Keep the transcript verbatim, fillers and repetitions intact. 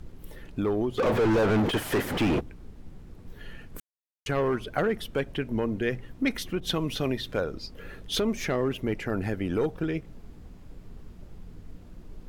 Lows of eleven to fifteen. Showers are expected Monday, mixed with some sunny spells. Some showers may turn heavy locally.